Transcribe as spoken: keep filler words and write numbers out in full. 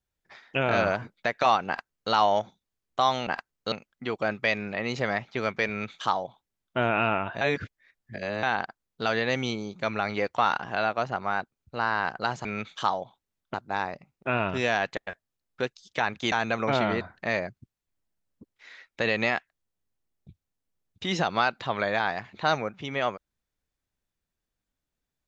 เอเอออแต่ก่อนอ่ะเราต้องอ่ะอยู่กันเป็นไอ้นี่ใช่ไหมอยู่กันเป็นเผ่าอ่าอ่าเออเออเราจะได้มีกำลังเยอะกว่าแล้วเราก็สามารถล่าล่าสัตว์เผาสัตว์ได้อ่เพื่อาจะเพื่อการกินการดำรงอ่ชีวิตเออาแต่เดี๋ยวเนี้ยพี่สามารถทำอะไรได้อะถ้าสมมติพี่ไม่ออก